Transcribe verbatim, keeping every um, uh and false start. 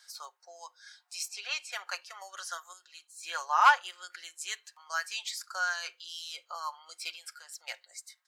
по десятилетиям, каким образом выглядела и выглядит младенческая и материнская смертность.